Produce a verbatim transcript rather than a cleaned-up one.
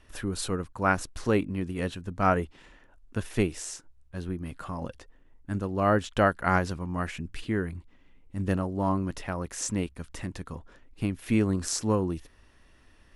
through a sort of glass plate near the edge of the body, the face, as we may call it, and the large dark eyes of a Martian peering, and then a long metallic snake of tentacle came feeling slowly